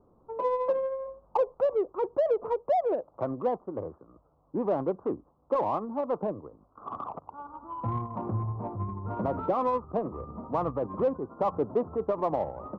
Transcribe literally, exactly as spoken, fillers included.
I did it! I did it! I did it! Congratulations. You've earned a treat. Go on, have a penguin. McDonald's Penguin, one of the greatest chocolate biscuits of them all.